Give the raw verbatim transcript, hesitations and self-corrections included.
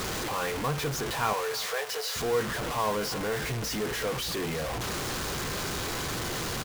Occupying much of the tower is Francis Ford Coppola's American Zoetrope Studio.